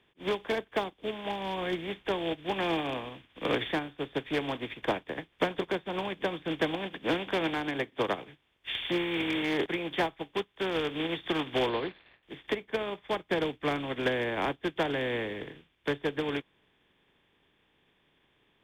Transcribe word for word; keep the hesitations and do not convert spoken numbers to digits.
eu cred că acum există o bună șansă să fie modificate, pentru că să nu uităm, suntem încă în an electoral și prin ce a făcut ministrul Boloi, strică foarte rău planurile atât ale P S D-ului